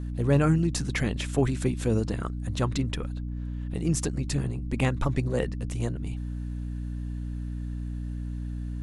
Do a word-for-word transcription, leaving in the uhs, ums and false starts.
They ran only to the trench forty feet further down and jumped into it, and instantly turning, began pumping lead at the enemy.